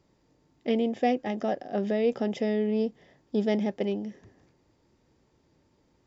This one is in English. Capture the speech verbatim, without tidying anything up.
and in fact I got A very contrary event happening